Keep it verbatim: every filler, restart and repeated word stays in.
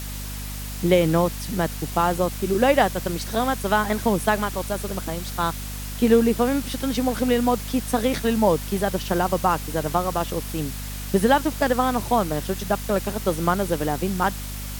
ליהנות מהתקופה הזאת, כאילו, לא יודעת, אתה משתחרר מהצבא, אין לך מושג מה אתה רוצה לעשות עם החיים שלך, כאילו, לפעמים פשוט אנשים הולכים ללמוד כי צריך ללמוד, כי זה השלב הבא, כי זה הדבר הבא שעושים, וזה לאו דווקא הדבר הנכון, ואני חושבת שדווקא לקחת את הזמן הזה ולהבין מה